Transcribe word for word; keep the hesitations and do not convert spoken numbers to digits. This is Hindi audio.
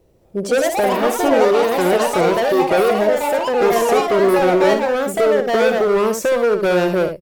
जिस तरह से मेरी कार साफ की गई है उससे तो मेरा मन बिल्कुल हुआ सा हो गया है।